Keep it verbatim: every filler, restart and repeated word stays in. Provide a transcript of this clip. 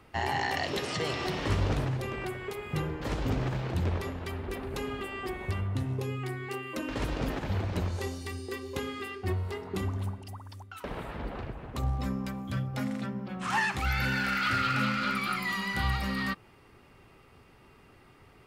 bad thing.